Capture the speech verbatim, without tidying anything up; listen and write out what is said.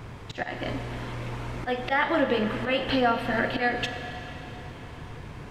dragon. Like, that would have been great payoff for her character.